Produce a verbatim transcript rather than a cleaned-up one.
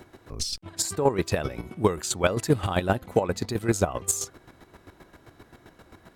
Storytelling works well to highlight qualitative results.